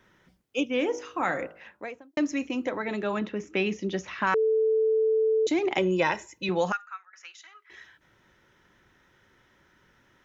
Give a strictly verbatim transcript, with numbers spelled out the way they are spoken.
It is hard, right? Sometimes we think that we're going to go into a space and just have, and yes, you will have